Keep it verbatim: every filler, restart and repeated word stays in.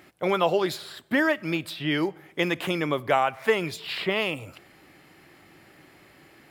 And when the Holy Spirit meets you in the kingdom of God, things change.